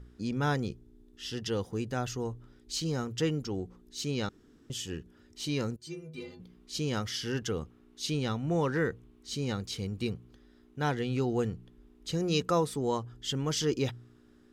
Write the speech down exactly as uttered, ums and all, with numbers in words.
伊玛尼。使者回答说，信仰真主，信仰史，信仰经典，信仰使者，信仰末日，信仰前定。那人又问，请你告诉我什么是耶？